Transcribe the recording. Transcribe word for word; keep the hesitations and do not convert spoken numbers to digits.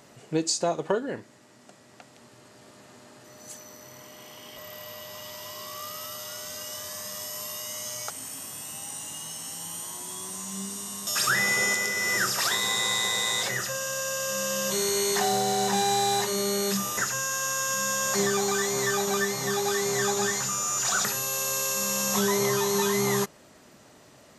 Let's start the program.